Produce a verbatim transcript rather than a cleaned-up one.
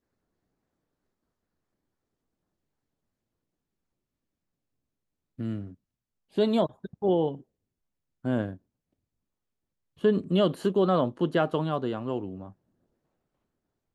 嗯，所以你有吃过，嗯，所以你有吃过那种不加中药的羊肉炉吗？